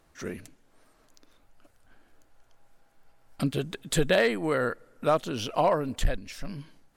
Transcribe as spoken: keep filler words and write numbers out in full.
dream. And to, today, we're, that is our intention